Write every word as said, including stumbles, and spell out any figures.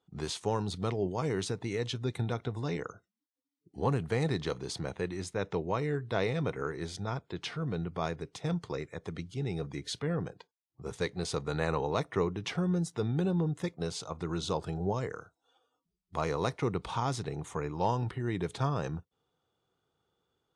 This forms metal wires at the edge of the conductive layer. One advantage of this method is that the wire diameter is not determined by the template at the beginning of the experiment. The thickness of the nanoelectrode determines the minimum thickness of the resulting wire. By electrodepositing for a long period of time,